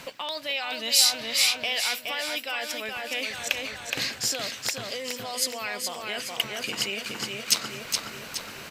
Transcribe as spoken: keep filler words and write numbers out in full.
all day on this, and I finally got it to work, okay? Okay. So, so, it involves a water ball, yep, yep, you see, you see, you see.